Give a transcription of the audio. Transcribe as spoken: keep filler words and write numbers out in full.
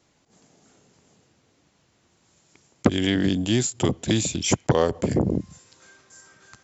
переведи сто тысяч папе